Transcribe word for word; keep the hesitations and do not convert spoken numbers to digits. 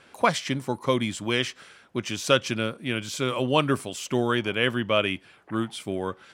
question for Cody's Wish, which is such an, a, you know, just a, a wonderful story that everybody roots for.